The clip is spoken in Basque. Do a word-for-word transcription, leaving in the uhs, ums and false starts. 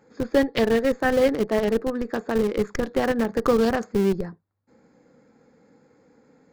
Hain zuzen, erregezaleen eta errepublikazale ezkertiarren arteko gerra zibila.